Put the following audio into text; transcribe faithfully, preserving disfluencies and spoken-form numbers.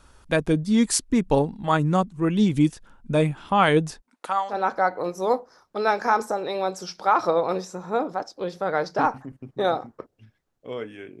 That the Duke's people might not relieve it, they hired Count Danach und so. Und dann kam es dann irgendwann zur Sprache und ich so, hä, was? Und ich war gar nicht da. Ja. Oh je.